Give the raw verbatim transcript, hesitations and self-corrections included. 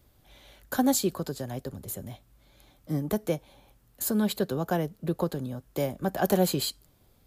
悲しいことじゃないと思うんですよね。うん、だってその人と別れることによってまた新しい